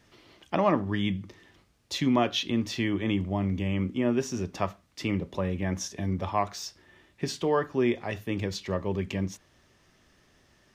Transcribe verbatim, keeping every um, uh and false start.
I don't want to read too much into any one game. You know, this is a tough team to play against, and the Hawks historically, I think, have struggled against